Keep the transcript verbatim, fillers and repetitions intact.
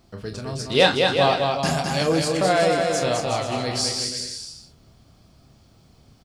originals. Yeah, yeah. But, but I always try to uh, remix